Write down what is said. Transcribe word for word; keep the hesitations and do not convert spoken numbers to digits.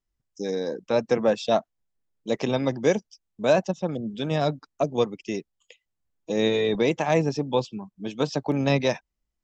آه، تلات ارباع الشعب. لكن لما كبرت بدات افهم ان الدنيا أج- اكبر بكتير. آه، بقيت عايز اسيب بصمه، مش بس اكون ناجح